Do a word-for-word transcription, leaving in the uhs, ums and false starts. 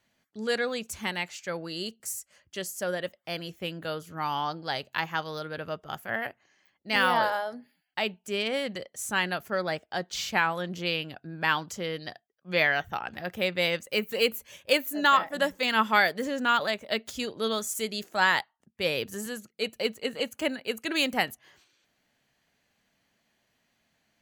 literally ten extra weeks just so that if anything goes wrong, like I have a little bit of a buffer. Now, yeah. I did sign up for like a challenging mountain marathon. Okay, babes. It's it's it's okay. Not for the faint of heart. This is not like a cute little city flat, babes. This is it's it's it's it's can it's gonna be intense.